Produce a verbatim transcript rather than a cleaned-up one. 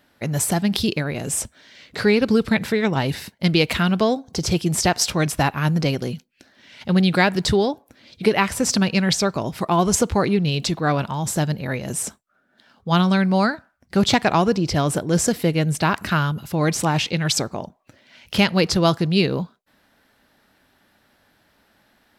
in the seven key areas. Create a blueprint for your life and be accountable to taking steps towards that on the daily. And when you grab the tool, you get access to my inner circle for all the support you need to grow in all seven areas. Want to learn more? Go check out all the details at lissafiggins.com forward slash inner circle. Can't wait to welcome you